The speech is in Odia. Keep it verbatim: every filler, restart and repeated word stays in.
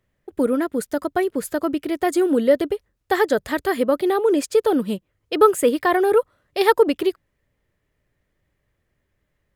ପୁରୁଣା ପୁସ୍ତକ ପାଇଁ ପୁସ୍ତକ ବିକ୍ରେତା ଯେଉଁ ମୂଲ୍ୟ ଦେବେ, ତାହା ଯଥାର୍ଥ ହେବ କି ନା ମୁଁ ନିଶ୍ଚିତ ନୁହେଁ, ଏବଂ ସେହି କାରଣରୁ ଏହାକୁ ବିକ୍ରି